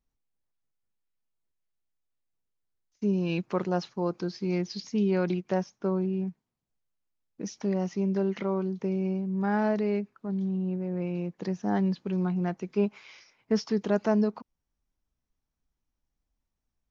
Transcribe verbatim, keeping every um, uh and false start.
Sí, por las fotos y eso, sí, ahorita estoy, estoy haciendo el rol de madre con mi bebé de tres años, pero imagínate que estoy tratando